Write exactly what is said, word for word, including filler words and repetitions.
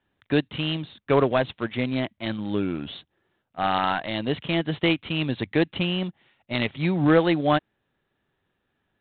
good teams go to West Virginia and lose. Uh, and this Kansas State team is a good team, and if you really want